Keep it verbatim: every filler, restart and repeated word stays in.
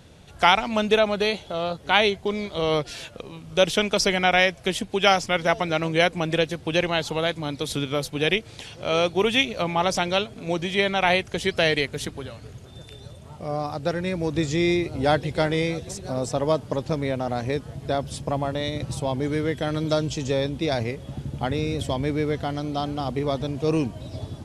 काराम मंदिरामध्ये काय एकूण दर्शन कसं घेणार आहेत, कशी पूजा असणार ते आपण जाणून घेऊयात। मंदिराचे पुजारी माझ्यासोबत आहेत, महंत सुधीरदास पुजारी। गुरुजी, मला सांगाल मोदीजी येणार आहेत, कशी तयारी आहे, कशी पूजा होणार? आदरणीय मोदीजी या ठिकाणी सर्वात प्रथम येणार आहेत। त्याचप्रमाणे स्वामी विवेकानंदांची जयंती आहे आणि स्वामी विवेकानंदांना अभिवादन करून